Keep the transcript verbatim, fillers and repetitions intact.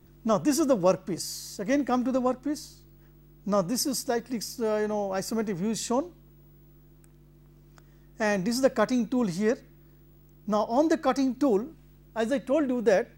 Now, this is the workpiece. Again come to the workpiece. Now, this is slightly uh, you know isometric view is shown, and this is the cutting tool here. Now, on the cutting tool, as I told you that